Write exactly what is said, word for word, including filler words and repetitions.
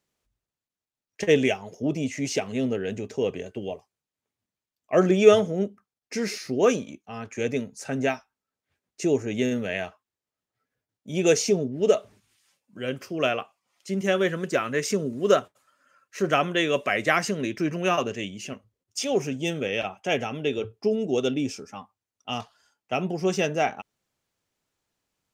这两湖地区响应的人就特别多了。而黎元洪之所以啊决定参加，就是因为啊一个姓吴的人出来了。今天为什么讲这姓吴的是咱们这个百家姓里最重要的这一姓，就是因为啊在咱们这个中国的历史上啊，咱们不说现在啊，